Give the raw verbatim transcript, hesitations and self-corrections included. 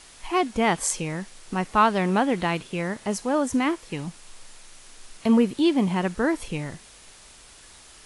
had deaths here. My father and mother died here, as well as Matthew. And we've even had a birth here.